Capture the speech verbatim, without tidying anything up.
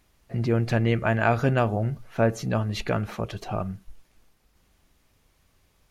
Die Unternehmen eine Erinnerung, falls sie noch nicht geantwortet haben.